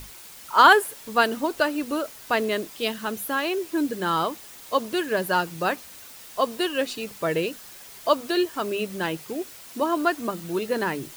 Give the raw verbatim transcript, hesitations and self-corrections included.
آز ونہو تۄہہِ بہٕ پننٮ۪ن کینٛہہ ہمساین ہُنٛد ناو عبدالرزاق بٹ، عبدالرشید پڑے، عبدالحمید نایکوٗ، محمد مقبول گنایی۔